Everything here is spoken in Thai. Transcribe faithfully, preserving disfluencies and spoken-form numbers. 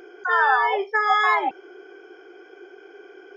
ใช่ใช่